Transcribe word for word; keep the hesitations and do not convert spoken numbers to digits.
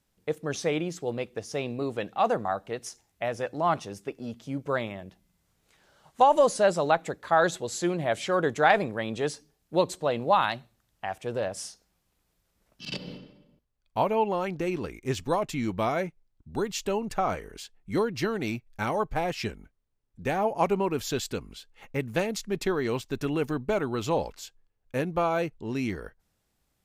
if Mercedes will make the same move in other markets as it launches the E Q brand. Volvo says electric cars will soon have shorter driving ranges. We'll explain why after this. AutoLine Daily is brought to you by Bridgestone Tires, your journey, our passion. Dow Automotive Systems, advanced materials that deliver better results. And by Lear.